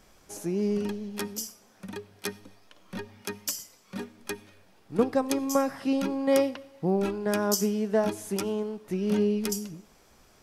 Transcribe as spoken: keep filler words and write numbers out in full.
Sí. Nunca me imaginé una vida sin ti.